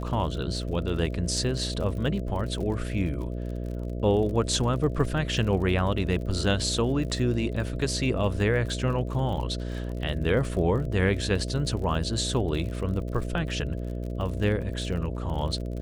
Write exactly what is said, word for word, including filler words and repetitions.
causes, whether they consist of many parts or few, or whatsoever perfection or reality they possess, solely to the efficacy of their external cause, and therefore their existence arises solely from the perfection of their external cause.